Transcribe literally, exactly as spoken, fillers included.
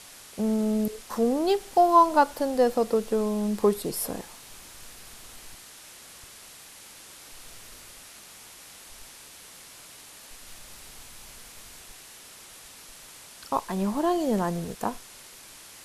음, 국립공원 같은 데서도 좀 볼 수 있어요. 어, 아니, 호랑이는 아닙니다.